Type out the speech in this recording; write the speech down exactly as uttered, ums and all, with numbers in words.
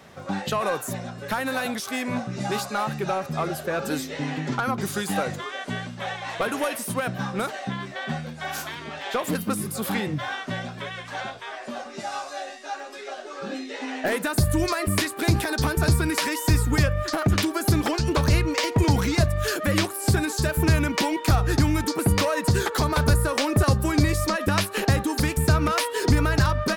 Shoutouts. Keine Line geschrieben, nicht nachgedacht, alles fertig. Einfach gefreestylt. Weil du wolltest Rap, ne? Ich hoffe, jetzt bist du zufrieden. Ey, dass du meinst, ich bring keine Punchlines, find ich richtig weird. Du bist in Runden doch eben ignoriert. Wer juckt sich in den Steffen in einem Bunker? Junge, du bist Gold, komm mal besser runter, obwohl nicht mal das. Ey, du Wichser, machst mir mein Abbe.